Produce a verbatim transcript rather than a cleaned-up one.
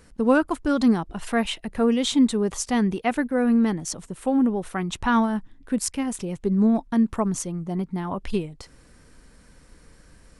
The work of building up afresh a coalition to withstand the ever-growing menace of the formidable French power could scarcely have been more unpromising than it now appeared.